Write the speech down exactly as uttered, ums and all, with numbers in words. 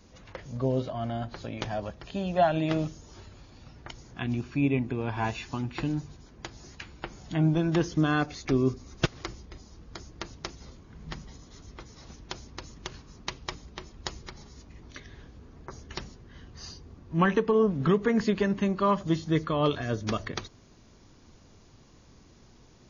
goes on a, so you have a key value and you feed into a hash function, and then this maps to multiple groupings you can think of, which they call as buckets.